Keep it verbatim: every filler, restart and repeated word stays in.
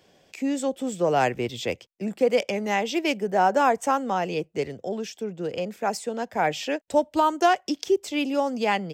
iki yüz otuz dolar verecek. Ülkede enerji ve gıdada artan maliyetlerin oluşturduğu enflasyona karşı toplamda iki trilyon yen